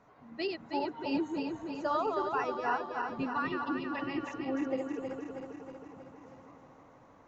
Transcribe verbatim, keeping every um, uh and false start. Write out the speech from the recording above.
Be food is served by their Divine Independent School District.